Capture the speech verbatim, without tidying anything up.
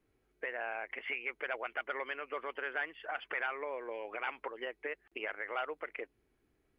per a que sigui, per aguantar per lo menys dos o tres anys esperant lo, lo gran projecte i arreglar-ho, perquè